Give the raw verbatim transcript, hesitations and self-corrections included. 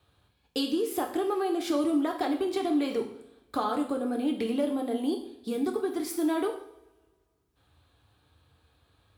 ఇది సక్రమమైన షోరూంలా కనిపించడం లేదు. కారు కొనమని డీలర్ మనల్ని ఎందుకు బెదిరిస్తున్నాడు?